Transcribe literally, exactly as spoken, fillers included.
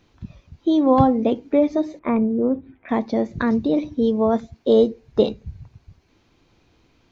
He wore leg braces and used crutches until he was aged ten.